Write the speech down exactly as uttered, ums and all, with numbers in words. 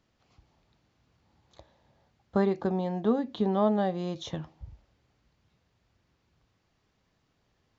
порекомендуй кино на вечер